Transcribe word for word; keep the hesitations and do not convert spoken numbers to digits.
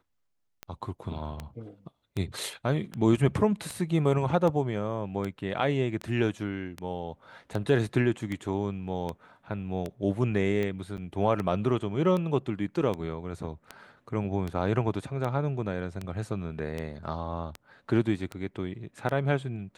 아, 그렇구나. 음, 예. 아니, 뭐 요즘에 프롬프트 쓰기 뭐 이런 거 하다 보면 뭐 이렇게 아이에게 들려줄 뭐 잠자리에서 들려주기 좋은 뭐 한 뭐 오 분 내에 무슨 동화를 만들어줘 뭐 이런 것들도 있더라고요. 그래서 그런 거 보면서 아, 이런 것도 창작하는구나 이런 생각을 했었는데 아, 그래도 이제 그게 또 이- 사람이 할 수 있는